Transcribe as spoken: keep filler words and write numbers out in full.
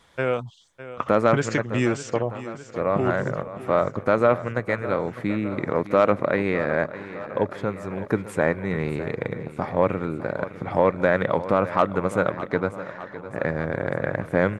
ايوه. كنت عايز اعرف ريسك منك كبير الصراحة. بصراحة قول يعني، قول. آه، فكنت عايز اعرف منك يعني لو في لو تعرف اي اوبشنز ممكن تساعدني في حوار ال... في الحوار ده يعني، او تعرف حد مثلا قبل كده، آه، فاهم،